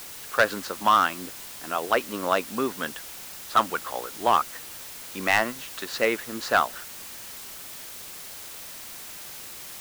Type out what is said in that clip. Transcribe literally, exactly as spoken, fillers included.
presence of mind, and a lightning-like movement, some would call it luck, he managed to save himself.